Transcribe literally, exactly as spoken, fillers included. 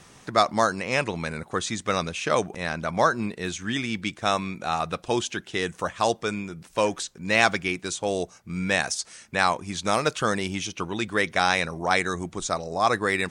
about Martin Andelman, and of course he's been on the show, and uh, Martin has really become uh, the poster kid for helping folks navigate this whole mess. Now, he's not an attorney, he's just a really great guy and a writer who puts out a lot of great information.